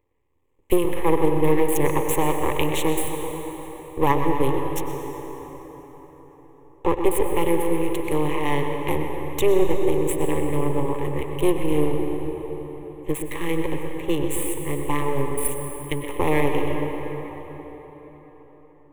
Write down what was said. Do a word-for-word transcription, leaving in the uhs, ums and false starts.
Be incredibly nervous or upset or anxious while you wait? Or is it better for you to go ahead and do the things that are normal and that give you this kind of peace and balance and clarity